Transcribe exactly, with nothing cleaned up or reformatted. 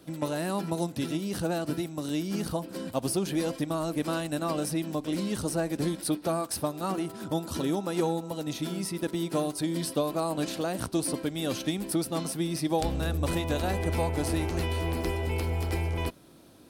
immer ärmer und die Reichen werden immer reicher. Aber sonst wird im Allgemeinen alles immer gleicher. Sagen heutzutage fangen alle und ein bisschen rumjammern ist easy. Dabei geht's uns da gar nicht schlecht. Ausser bei mir stimmt's ausnahmsweise. Ich wohne nämlich in der Regenbogensiedlung.